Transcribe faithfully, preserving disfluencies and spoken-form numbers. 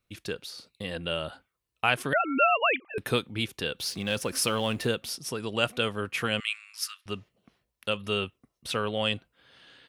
beef tips, and uh, I forgot to cook beef tips. You know, it's like sirloin tips. It's like the leftover trimmings of the of the sirloin.